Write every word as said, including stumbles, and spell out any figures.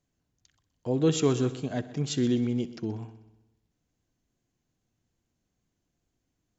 Although she was joking, I think she really meant it too.